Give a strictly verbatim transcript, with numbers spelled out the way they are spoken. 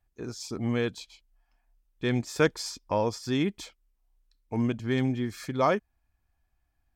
es mit dem Sex aussieht und mit wem die vielleicht